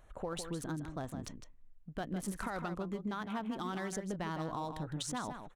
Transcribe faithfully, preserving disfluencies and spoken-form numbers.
course was unpleasant. But Missus Carbuncle did not have the honors of the battle all to herself.